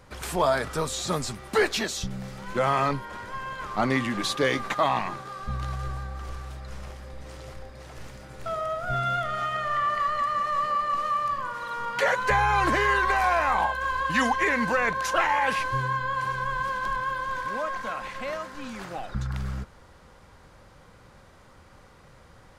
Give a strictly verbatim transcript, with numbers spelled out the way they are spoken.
Fly at those sons of bitches! Don, I need you to stay calm. Get down here now, you inbred trash! What the hell do you want?